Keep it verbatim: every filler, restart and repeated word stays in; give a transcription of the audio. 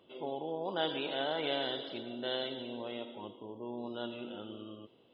يكفرون بآيات الله ويقتلون الأنبياء